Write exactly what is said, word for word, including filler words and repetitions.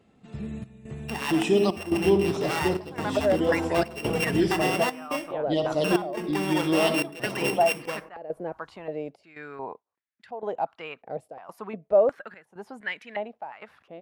Включено в удобных аспектах четырех факторов. Есть необходимый индивидуальный подход. As an opportunity to totally update our style. So we both, okay, so this was nineteen ninety-five, okay?